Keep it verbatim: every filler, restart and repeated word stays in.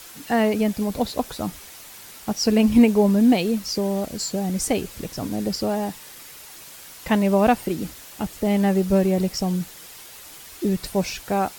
är gentemot oss också. Att så länge ni går med mig så, så är ni safe liksom. Eller så är, kan ni vara fri. Att det är när vi börjar liksom utforska